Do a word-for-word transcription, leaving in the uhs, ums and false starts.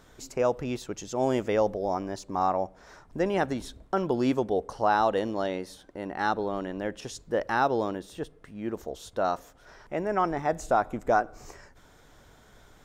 tailpiece, which is only available on this model. Then you have these unbelievable cloud inlays in abalone, and they're just, the abalone is just beautiful stuff. And then on the headstock, you've got